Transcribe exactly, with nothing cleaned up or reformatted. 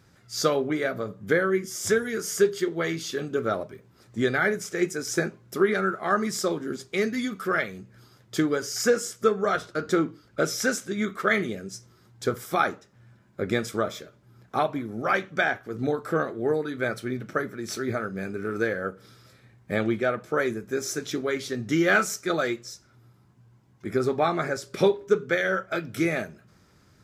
So we have a very serious situation developing. The United States has sent three hundred Army soldiers into Ukraine to assist the Rus- uh, to assist the Ukrainians to fight against Russia. I'll be right back with more current world events. We need to pray for these three hundred men that are there. And we got to pray that this situation de-escalates, because Obama has poked the bear again.